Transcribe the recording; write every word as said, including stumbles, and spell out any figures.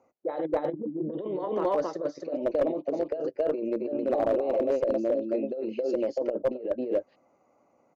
يعني يعني بدون مقاطعة بس بس طالما انت ذكرت اللي بيتم بالعربية مثلا ممكن الدولة يحس انها سفر كبيرة